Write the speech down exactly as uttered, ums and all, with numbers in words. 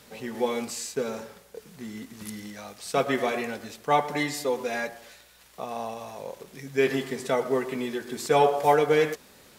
He wants uh, the, the uh, subdividing of his properties so that uh, then he can start working either to sell part of it